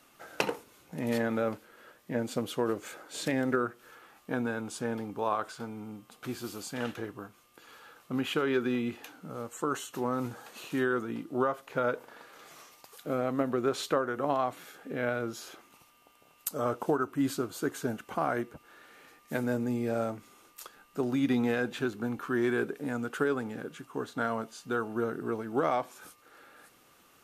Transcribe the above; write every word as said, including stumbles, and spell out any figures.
and uh, and some sort of sander, and then sanding blocks and pieces of sandpaper. Let me show you the uh, first one here, the rough cut. Uh, remember, this started off as a quarter piece of six inch pipe, and then the uh, the leading edge has been created and the trailing edge. Of course, now it's they're really really rough.